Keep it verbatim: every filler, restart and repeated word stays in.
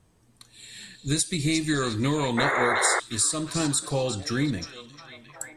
This behavior of neural networks is sometimes called dreaming.